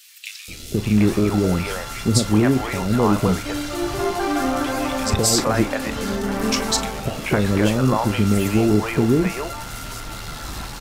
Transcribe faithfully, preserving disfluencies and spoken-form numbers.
Getting new audio. We have really time where we can slight edit, try to get a long, more real feel.